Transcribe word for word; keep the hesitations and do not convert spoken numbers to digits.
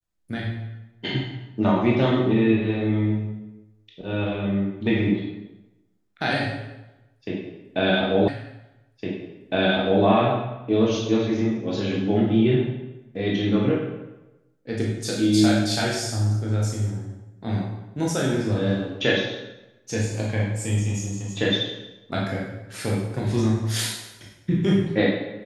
né? Não, Vitão, ehm, ehm, bem-vindo. Ah, é? Sim. Ah, olá, sim. Ah, olá, eles, eles dizem, ou seja, bom dia é Dzień dobry É tipo ch- ch- e chase sound, coisa assim, não é? Ou não? Não sei, diz lá. ah, cześć, Chest, ok. Sim, sim, sim, sim, sim. cześć. Ok. Foda, confusão. É.